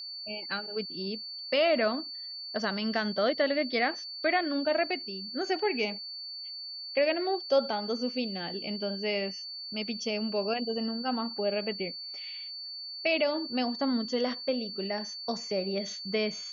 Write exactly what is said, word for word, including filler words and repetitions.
eh, I'm with Eve, pero, o sea, me encantó y todo lo que quieras, pero nunca repetí. No sé por qué. Creo que no me gustó tanto su final, entonces me piché un poco, entonces nunca más pude repetir. Pero me gustan mucho las películas o series de